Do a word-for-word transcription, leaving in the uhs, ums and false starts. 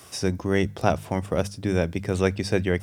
It's a great platform for us to do that because, like you said, you're